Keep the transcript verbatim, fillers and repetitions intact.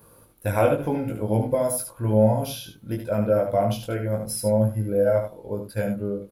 Der Haltepunkt Rombas-Coulanges liegt an der Bahnstrecke Saint-Hilaire–Autumble.